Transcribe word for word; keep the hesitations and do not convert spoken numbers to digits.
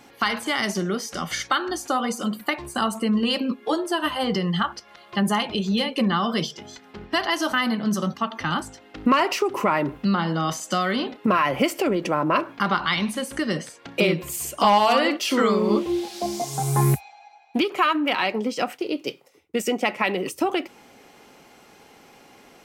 Falls ihr also Lust auf spannende Storys und Facts aus dem Leben unserer Heldinnen habt, dann seid ihr hier genau richtig. Hört also rein in unseren Podcast. Mal True Crime, mal Love Story, mal History Drama. Aber eins ist gewiss: It's all true. Wie kamen wir eigentlich auf die Idee? Wir sind ja keine Historiker.